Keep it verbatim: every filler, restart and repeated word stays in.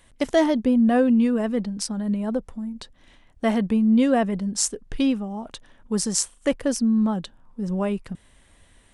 If there had been no new evidence on any other point, there had been new evidence that Pivart was as thick as mud with Wakem.